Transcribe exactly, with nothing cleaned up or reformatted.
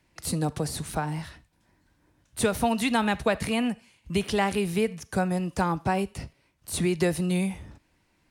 tu n'as pas souffert. Tu as fondu dans ma poitrine, déclaré vide comme une tempête. Tu es devenu